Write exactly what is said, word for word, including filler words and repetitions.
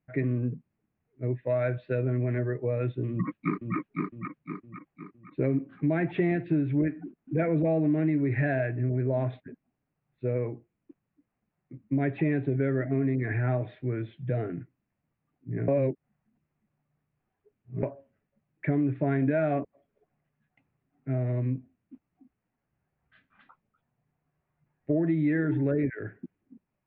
in oh five, seven, whenever it was. And, and so my chances with, that was all the money we had and we lost it. So my chance of ever owning a house was done. You know, well, come to find out, um, forty years later,